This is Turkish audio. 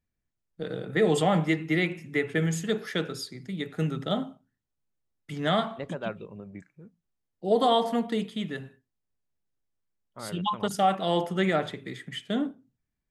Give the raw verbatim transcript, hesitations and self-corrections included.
Ee, ve o zaman di- direkt deprem üssü de Kuşadası'ydı. Yakındı da. Bina Ne kadardı iki, onun büyüklüğü? o da altı nokta iki idi. Ha, evet, Sabah da tamam. saat altıda gerçekleşmişti.